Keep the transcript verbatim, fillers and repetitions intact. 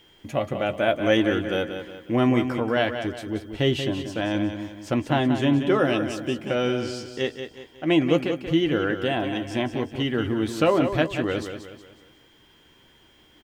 Talk about that later, that when we correct, it's with patience and sometimes endurance, because, it, it, I mean, look at Peter, again, the example of Peter, who was so impetuous,